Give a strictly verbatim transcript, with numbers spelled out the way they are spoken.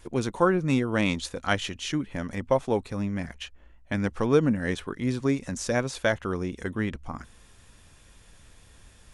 It was accordingly arranged that I should shoot him a buffalo-killing match, and the preliminaries were easily and satisfactorily agreed upon.